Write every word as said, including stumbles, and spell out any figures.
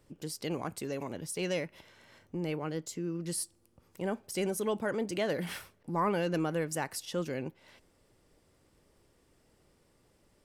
just didn't want to. They wanted to stay there, and they wanted to just, you know, stay in this little apartment together. Lana, the mother of Zach's children,